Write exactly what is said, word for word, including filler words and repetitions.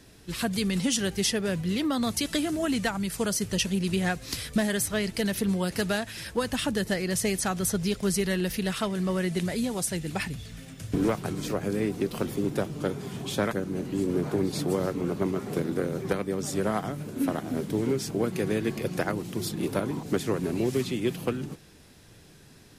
الحد من هجرة الشباب لمناطقهم ولدعم فرص التشغيل بها. ماهر صغير كان في المواكبة وتحدث إلى سيد سعد الصديق وزير الفلاحة والموارد المائية والصيد البحري. الواقع المشروع هذا يدخل في نطاق الشراكة ما بين تونس ومنظمة التغذية والزراعة فرع تونس وكذلك التعاون التونسي الإيطالي، مشروع نموذجي يدخل